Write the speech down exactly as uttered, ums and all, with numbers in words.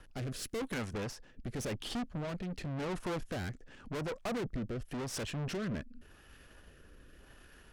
I have spoken of this because I keep wanting to know for a fact whether other people feel such enjoyment.